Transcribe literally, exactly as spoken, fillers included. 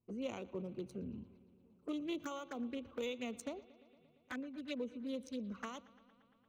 জি, আর কোনো কিছু নেই। কুলফি খাওয়া কমপ্লিট হয়ে গেছে। আমি এদিকে বসিয়ে দিয়েছি ভাত।